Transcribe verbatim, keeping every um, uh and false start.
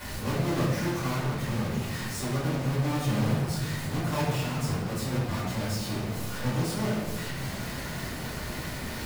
Let's get a podcast here. And guess what?